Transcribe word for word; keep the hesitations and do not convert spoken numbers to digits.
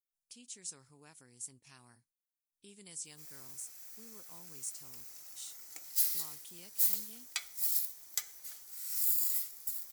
teachers or whoever is in power. Even as young girls, we were always told, shh, blog kiya kahenge?